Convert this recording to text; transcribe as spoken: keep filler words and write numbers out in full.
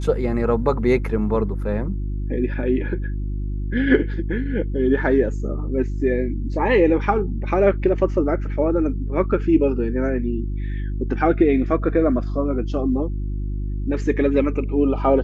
ش- يعني ربك بيكرم برضو، فاهم. هي دي حقيقة. هي دي حقيقة الصراحة، بس يعني مش عارف، أنا بحاول بحاول كده أفضفض معاك في الحوار ده، أنا بفكر فيه برضه يعني، أنا يعني كنت بحاول كده يعني بفكر كده لما أتخرج إن شاء الله، نفس الكلام زي ما أنت بتقول، أحاول